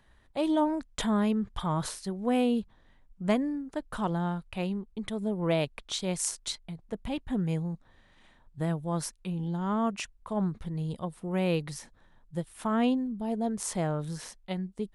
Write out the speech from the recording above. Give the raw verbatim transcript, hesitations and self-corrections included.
A long time passed away. Then the collar came into the rag chest at the paper mill. There was a large company of rags, the fine by themselves and the